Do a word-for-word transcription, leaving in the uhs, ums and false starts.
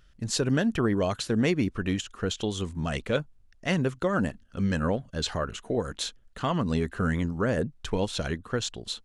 In sedimentary rocks, there may be produced crystals of mica and of garnet, a mineral as hard as quartz, commonly occurring in red twelve-sided crystals.